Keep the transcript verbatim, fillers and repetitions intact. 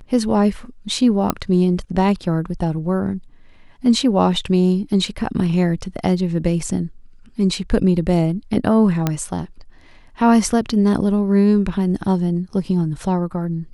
His wife, she walked me into the backyard without a word. Then she washed me, and she cut my hair to the edge of a basin, and she put me to bed, and oh, how I slept. How I slept in that little room behind the oven, looking on the flower garden.